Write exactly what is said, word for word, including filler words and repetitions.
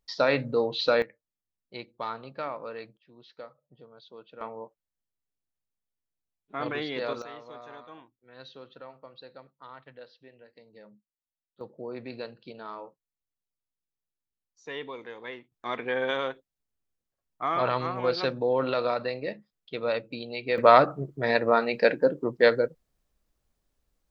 Side दो side, एक पानी का और एक जूस का जो मैं सोच रहा हूँ वो। हाँ और भाई, ये उसके तो सही अलावा सोच रहे हो तुम। मैं सोच रहा हूँ कम से कम आठ डस्टबिन रखेंगे हम, तो कोई भी गंदगी ना हो। सही बोल रहे हो भाई। और अ, और हाँ हम हाँ वैसे मतलब। बोर्ड लगा देंगे कि भाई पीने के बाद मेहरबानी कर कर कृपया कर।